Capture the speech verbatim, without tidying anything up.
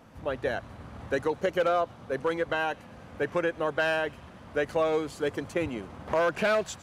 my deck. They go pick it up, they bring it back, they put it in our bag, they close, they continue. Our accounts